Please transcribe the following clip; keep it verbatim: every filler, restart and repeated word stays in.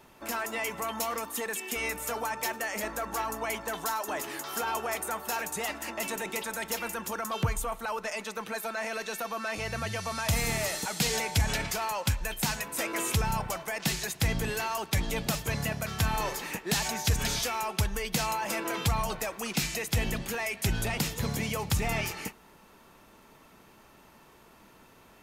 Kanye run motor to this kid, so I gotta hit the runway, the right way. Fly wags, I'm fly to death. Enter the gates of the heavens and put on my wings, so I fly with the angels and place on the hill just over my head and my over my head. I really gotta go, no time to take it slow. I'd rather just stay below than give up and never know. Life is just a show when we all hit the road that we destined to play. Today could be your day.